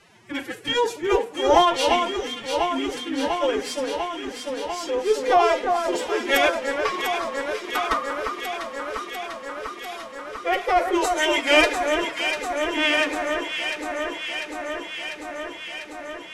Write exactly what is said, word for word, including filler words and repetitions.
And if it feels real raunchy, it needs to be replaced. So this guy feels pretty good. That guy feels really good.